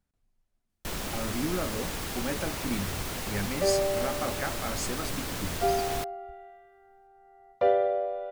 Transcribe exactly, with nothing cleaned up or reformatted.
El violador comet el crim i a més rapa el cap a les seves víctimes.